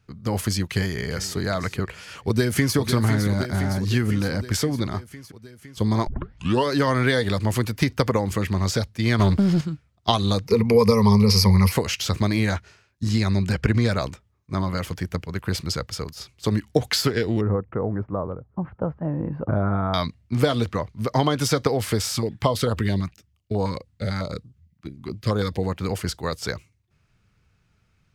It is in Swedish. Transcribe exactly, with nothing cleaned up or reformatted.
The Office U K är så jävla kul. Och det finns ju också de här äh, julepisoderna som man har, jag, jag har en regel att man får inte titta på dem förrän man har sett igenom alla, eller båda de andra säsongerna först, så att man är genomdeprimerad när man väl får titta på The Christmas Episodes, som ju också är oerhört ångestladdade. Oftast är det ju så. Uh, väldigt bra. Har man inte sett The Office, så pausa det här programmet och uh, ta reda på vart The Office går att se.